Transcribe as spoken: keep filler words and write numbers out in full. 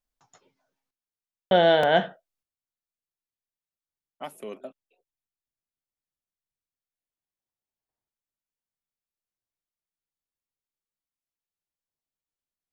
Uh, I thought that.